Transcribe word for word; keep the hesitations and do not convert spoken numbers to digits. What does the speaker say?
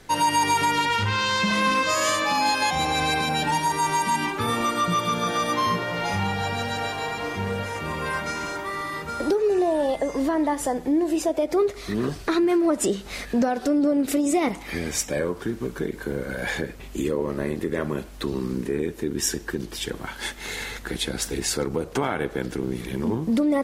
Van Dasan, nu vi să te tund? Hmm? Am emoții. Doar tund un frizer. Stai o clipă, cred că eu, înainte de a mă tunde, trebuie să cânt ceva. Căci asta e sărbătoare pentru mine, nu? Dumneata